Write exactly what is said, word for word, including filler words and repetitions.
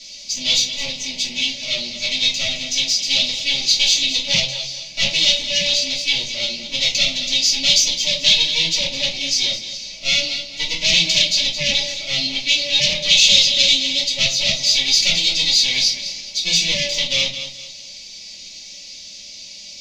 It's the most important thing to me, um, having that kind of intensity on the field, especially in the park. I think I can do this in the field, and um, with that kind of intensity makes the job, their job a lot easier. Um, with the batting came to the Cardiff, um, we've been a lot of pressure as a batting unit throughout the series, coming into the series, especially after the